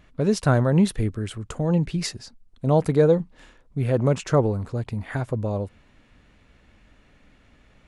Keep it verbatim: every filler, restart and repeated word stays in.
By this time, our newspapers were torn in pieces, and altogether, we had much trouble in collecting half a bottle.